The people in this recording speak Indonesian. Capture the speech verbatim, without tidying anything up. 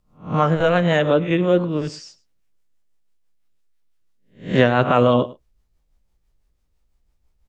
masalahnya bagus bagus. Ya kalau